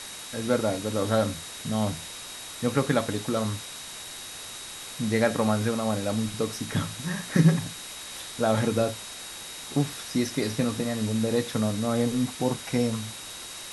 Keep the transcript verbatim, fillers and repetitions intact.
Es verdad, es verdad. O sea, no. Yo creo que la película llega al romance de una manera muy tóxica. La verdad. Uf, sí, es que, es que no tenía ningún derecho, no, no había un por qué.